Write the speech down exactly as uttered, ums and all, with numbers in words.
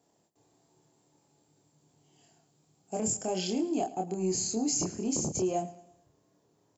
расскажи мне об иисусе христе